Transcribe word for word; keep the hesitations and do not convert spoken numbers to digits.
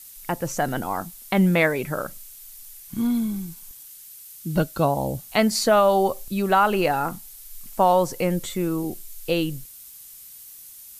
at the seminar and married her. The gall. And so Eulalia falls into a